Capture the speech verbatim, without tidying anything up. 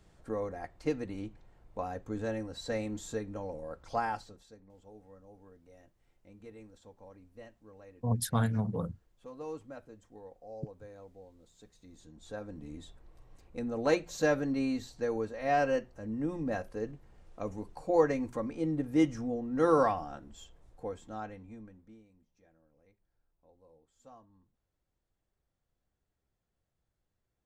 electrode activity by presenting the same signal or a class of signals over and over again and getting the so-called event-related. Oh, it's fine, no blood. So those methods were all available in the sixties and seventies. In the late seventies, there was added a new method of recording from individual neurons, of course not in human beings generally, although some